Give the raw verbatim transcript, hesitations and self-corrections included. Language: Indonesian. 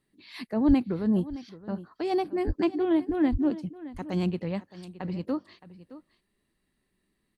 Kamu naik dulu nih. Oh, oh ya naik, naik naik dulu naik dulu naik dulu, katanya gitu ya. Habis itu